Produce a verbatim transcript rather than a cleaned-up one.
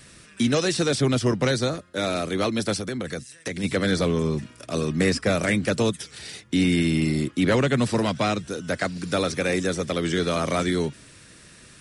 I no deixa de ser una sorpresa eh, arribar al mes de setembre, que tècnicament és el, el mes que arrenca tot, i, i veure que no forma part de cap de les graelles de televisió i de la ràdio